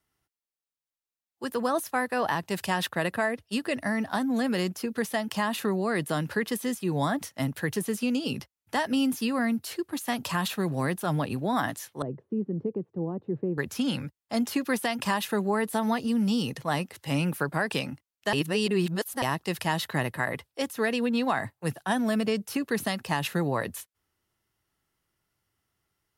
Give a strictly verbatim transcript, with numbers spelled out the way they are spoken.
With the Wells Fargo Active Cash Credit Card, you can earn unlimited two percent cash rewards on purchases you want and purchases you need. That means you earn two percent cash rewards on what you want, like season tickets to watch your favorite team, and two percent cash rewards on what you need, like paying for parking. That's the Active Cash Credit Card. It's ready when you are, with unlimited two percent cash rewards.